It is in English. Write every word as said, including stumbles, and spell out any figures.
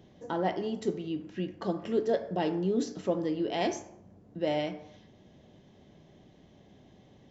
are likely to be precluded by news from the U S where